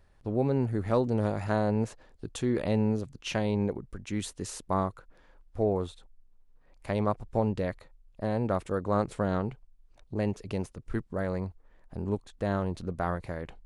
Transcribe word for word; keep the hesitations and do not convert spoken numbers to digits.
The woman who held in her hands the two ends of the chain that would produce this spark paused, came up upon deck, and, after a glance round, leant against the poop railing and looked down into the barricade.